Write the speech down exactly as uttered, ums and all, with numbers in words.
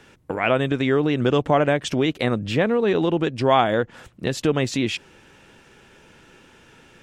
right on into the early and middle part of next week, and generally a little bit drier. It still may see a